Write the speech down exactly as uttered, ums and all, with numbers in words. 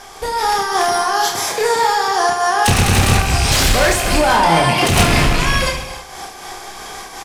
First blood.